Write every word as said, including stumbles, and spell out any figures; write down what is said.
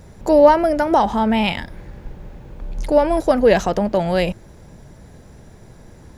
กูว่ามึงต้องบอกพ่อแม่กูว่ามึงควรคุยกับเขาตรงๆเว้ย